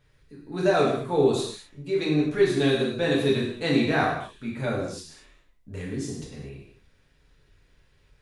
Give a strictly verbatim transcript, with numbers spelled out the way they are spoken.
without, of course, giving the prisoner the benefit of any doubt, because there isn't any.